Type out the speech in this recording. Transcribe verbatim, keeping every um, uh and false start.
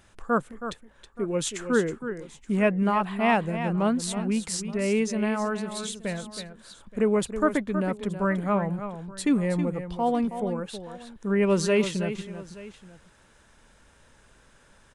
perfect. It was true. He had not had the months, weeks, days, and hours of suspense, but it was perfect enough to bring home to him with appalling force the realization of